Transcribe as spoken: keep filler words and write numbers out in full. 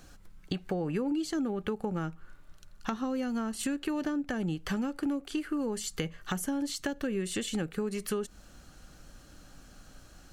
一方、容疑者の男が母親が宗教団体に多額の寄付をして破産したという趣旨の供述を